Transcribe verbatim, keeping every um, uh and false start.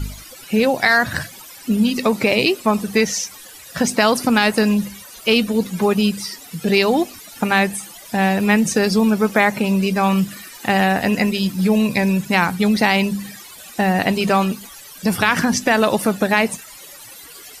heel erg niet oké. Okay, want het is gesteld vanuit een able-bodied bril. Vanuit uh, mensen zonder beperking die dan uh, en, en die jong en ja, jong zijn uh, en die dan de vraag gaan stellen of we bereid